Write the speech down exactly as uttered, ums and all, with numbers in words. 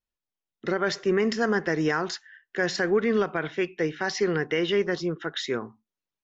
Revestiments de materials que assegurin la perfecta i fàcil neteja i desinfecció.